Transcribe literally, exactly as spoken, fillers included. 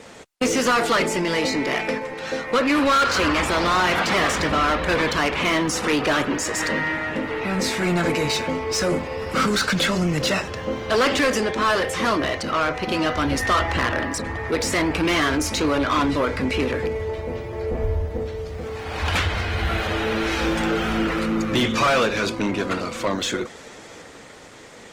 This is our flight simulation deck. What you're watching is a live test of our prototype hands-free guidance system. Hands-free navigation. So, who's controlling the jet? Electrodes in the pilot's helmet are picking up on his thought patterns, which send commands to an onboard computer. The pilot has been given a pharmaceutical...